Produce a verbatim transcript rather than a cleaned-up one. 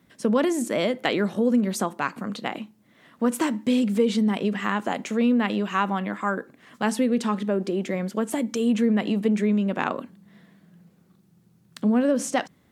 So what is it that you're holding yourself back from today? What's that big vision that you have, that dream that you have on your heart? Last week we talked about daydreams. What's that daydream that you've been dreaming about? And what are those steps